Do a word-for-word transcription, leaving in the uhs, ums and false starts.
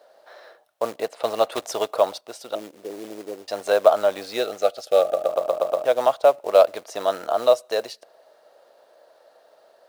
und jetzt von so einer Tour zurückkommst, bist du dann derjenige, der dich dann selber analysiert und sagt, das war, was ich ja gemacht habe? Oder gibt es jemanden anders, der dich